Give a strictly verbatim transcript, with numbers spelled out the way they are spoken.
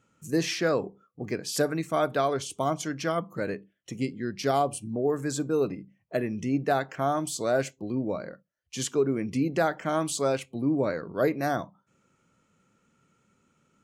This show will get a seventy-five dollars sponsored job credit to get your jobs more visibility at Indeed.com slash Blue Wire. Just go to Indeed.com slash Blue Wire right now.